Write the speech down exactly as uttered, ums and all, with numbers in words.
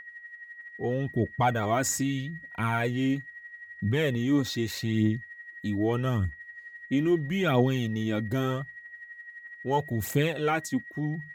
òun kò padà wá sí ayé, bẹ́ẹ̀ ni yóò ṣe ṣe ìwọ náà. Inú bí àwọn ènìyàn gan, wọn kò fẹ́ láti kú